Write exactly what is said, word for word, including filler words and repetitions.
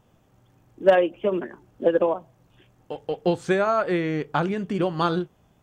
La adicción, ¿verdad? De drogas. O, o, o sea, eh, alguien tiró mal